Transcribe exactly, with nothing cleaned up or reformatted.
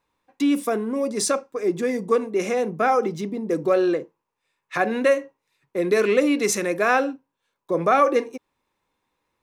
tii fannuji sappo e joyi gonɗi hen bawɗi jibinde golle. Hande e nder leydi Senegal ko mbawɗen